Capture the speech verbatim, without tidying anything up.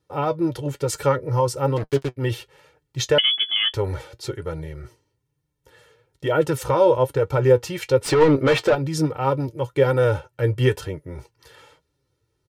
Abend ruft das Krankenhaus an und bittet mich, die Sterbebegleitung zu übernehmen. Die alte Frau auf der Palliativstation möchte an diesem Abend noch gerne ein Bier trinken.